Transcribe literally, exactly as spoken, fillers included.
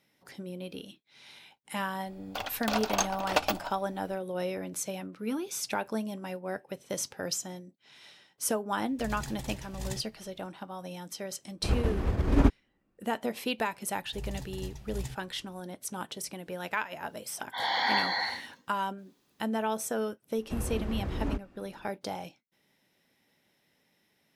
community. And for me to know I can call another lawyer and say, I'm really struggling in my work with this person. So one, they're not going to think I'm a loser because I don't have all the answers. And two, that their feedback is actually going to be really functional and it's not just going to be like, ah, yeah, they suck, you know. Um, and that also they can say to me, I'm having a really hard day.